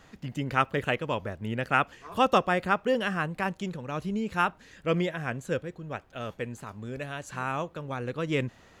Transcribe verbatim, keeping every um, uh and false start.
จริงๆครับใครๆก็บอกแบบนี้นะครับข้อต่อไปครับเรื่องอาหารการกินของเราที่นี่ครับเรามีอาหารเสิร์ฟให้คุณหวัดเอ่อเป็นสามมื้อนะฮะเช้ากลางวันแล้วก็เย็น